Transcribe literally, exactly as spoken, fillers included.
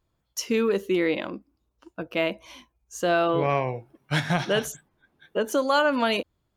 to Ethereum. Okay, so wow. that's that's a lot of money.